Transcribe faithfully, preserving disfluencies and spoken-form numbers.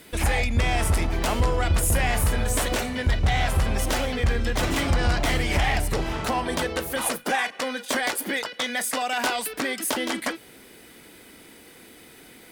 Say nasty, I'm a rap assassin, sitting in the Aston, it's cleaner than the demeanor of Eddie Haskell. Call me a defensive back on the track, spit in that slaughterhouse pigskin. You could